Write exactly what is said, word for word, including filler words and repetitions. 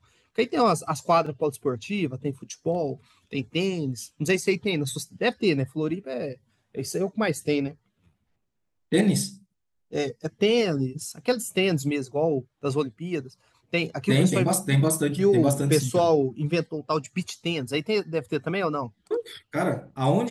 Porque aí tem as, as quadras poliesportivas, tem futebol, tem tênis. Não sei se aí tem, deve ter, né? Floripa é, isso aí é o que mais tem, né? Tênis? É, é tênis, aqueles tênis mesmo, igual das Olimpíadas. Tem, aqui tem, tem, bastante, tem bastante. O tem bastante, pessoal sim, inventou o tal de beach tênis. Aí tem, deve ter também ou não? Cara, aonde